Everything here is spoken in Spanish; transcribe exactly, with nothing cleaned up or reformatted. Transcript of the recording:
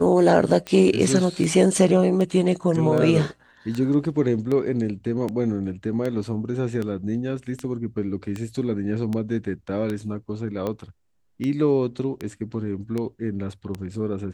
No, la verdad que Eso esa es, noticia en serio a mí me tiene claro. conmovida. Y yo creo que, por ejemplo, en el tema, bueno, en el tema de los hombres hacia las niñas, listo, porque pues lo que dices tú, las niñas son más detectables, una cosa y la otra. Y lo otro es que, por ejemplo, en las profesoras,